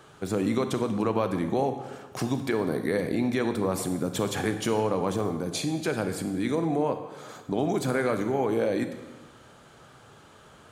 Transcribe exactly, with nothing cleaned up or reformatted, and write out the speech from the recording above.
그래서 이것저것 물어봐드리고 구급대원에게 인계하고 들어왔습니다. 저 잘했죠? 라고 하셨는데 진짜 잘했습니다. 이거는 뭐 너무 잘해가지고 예. 이,